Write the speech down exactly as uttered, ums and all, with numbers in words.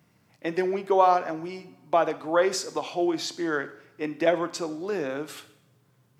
And then we go out and we, by the grace of the Holy Spirit, endeavor to live